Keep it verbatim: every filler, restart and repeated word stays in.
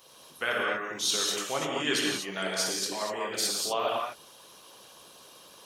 veteran who served twenty years with the United States Army in the supply